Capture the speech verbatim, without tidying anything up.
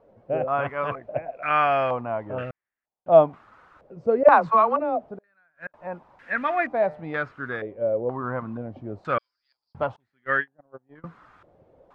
like, I was like that. Oh, now I get it. Um, so yeah, so I went out today, and and, and my wife asked me yesterday uh, while we were having dinner. She goes, "So, special cigar you're gonna review?"